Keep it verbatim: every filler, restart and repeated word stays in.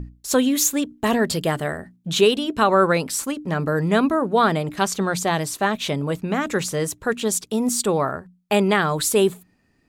so you sleep better together. J D Power ranks Sleep Number number one in customer satisfaction with mattresses purchased in-store. And now save